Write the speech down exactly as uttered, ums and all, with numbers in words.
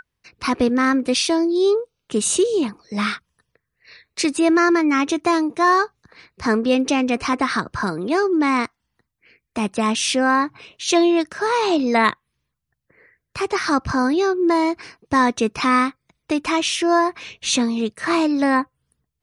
他被妈妈的声音给吸引了。只见妈妈拿着蛋糕，旁边站着他的好朋友们，大家说生日快乐。他的好朋友们抱着他，对他说生日快乐。